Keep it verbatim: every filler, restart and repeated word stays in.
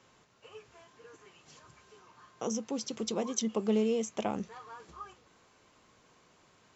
запусти путеводитель по галерее стран